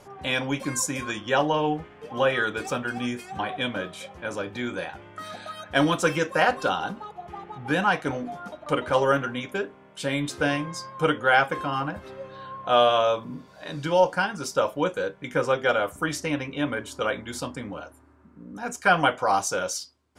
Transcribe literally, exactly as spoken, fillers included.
and we can see the yellow layer that's underneath my image as I do that. And once I get that done, then I can put a color underneath it, change things, put a graphic on it, um, and do all kinds of stuff with it because I've got a freestanding image that I can do something with. That's kind of my process.